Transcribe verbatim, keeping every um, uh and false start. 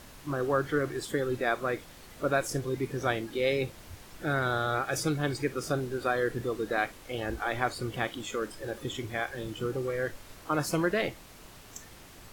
my wardrobe is fairly dad-like, but that's simply because I am gay. Uh, I sometimes get the sudden desire to build a deck, and I have some khaki shorts and a fishing hat I enjoy to wear on a summer day.